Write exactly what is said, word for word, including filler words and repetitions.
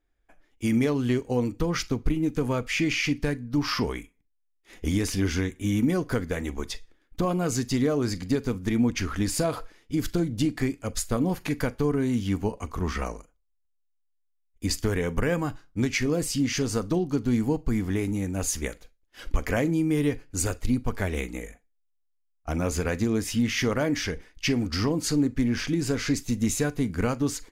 Имел ли он то, что принято вообще считать душой? Если же и имел когда-нибудь, то она затерялась где-то в дремучих лесах и в той дикой обстановке, которая его окружала. История Брэма началась еще задолго до его появления на свет, по крайней мере, за три поколения. Она зародилась еще раньше, чем Джонсоны перешли за шестидесятый градус